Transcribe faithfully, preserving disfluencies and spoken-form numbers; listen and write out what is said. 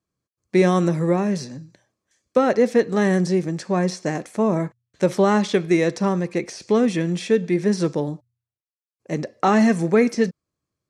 beyond the horizon. But if it lands even twice that far, the flash of the atomic explosion should be visible. And I have waited